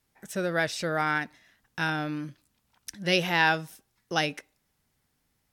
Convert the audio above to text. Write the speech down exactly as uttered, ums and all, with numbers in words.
to the restaurant, um, they have like